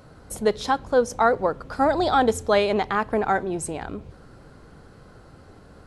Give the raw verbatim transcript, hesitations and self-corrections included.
to the Chuck Close artwork currently on display in the Akron Art Museum.